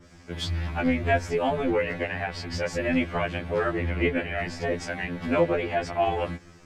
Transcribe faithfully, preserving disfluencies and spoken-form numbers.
I mean, that's the only way you're going to have success in any project, wherever you do, even in the United States. I mean, nobody has all of